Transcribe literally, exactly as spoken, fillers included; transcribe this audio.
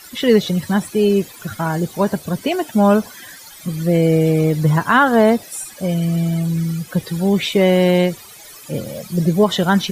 שלי זה שנכנסתי ככה לקרוא את הפרטים אתמול, ובהארץ כתבו שבדיווח שרן